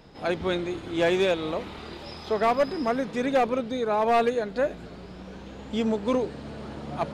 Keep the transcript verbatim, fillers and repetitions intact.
అయిపోయింది ఈ ఐదేళ్లలో. సో కాబట్టి మళ్ళీ తిరిగి అభివృద్ధి రావాలి అంటే ఈ ముగ్గురు